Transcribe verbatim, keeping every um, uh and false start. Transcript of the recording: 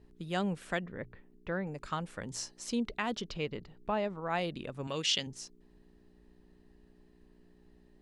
The young Frederick, during the conference, seemed agitated by a variety of emotions.